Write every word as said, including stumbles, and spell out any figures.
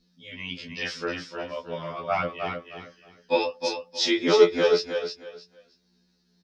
unique and different from what I value. But to the other person,